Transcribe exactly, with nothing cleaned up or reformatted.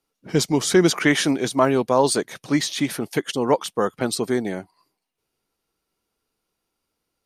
His most famous creation is Mario Balzic, police chief in fictional Roxburgh, Pennsylvania.